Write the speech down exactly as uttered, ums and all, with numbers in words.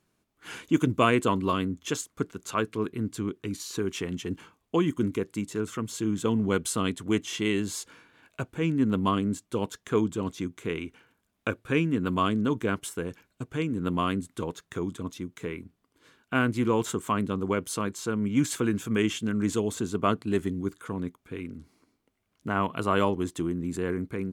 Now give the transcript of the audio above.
You can buy it online, just put the title into a search engine, or you can get details from Sue's own website, which is a pain in the mind dot co dot uk. A pain in the mind, no gaps there, a pain in the mind dot co dot uk. And you'll also find on the website some useful information and resources about living with chronic pain. Now, as I always do in these airing pain